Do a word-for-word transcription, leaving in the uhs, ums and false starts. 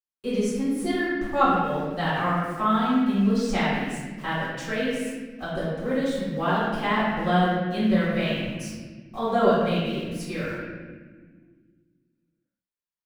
It is considered probable that our fine English tabbies have a trace of the British wildcat blood in their veins, although it may be obscure.